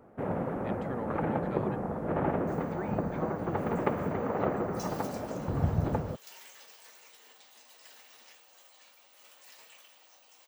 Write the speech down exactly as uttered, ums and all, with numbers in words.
Internal Revenue Code three powerful.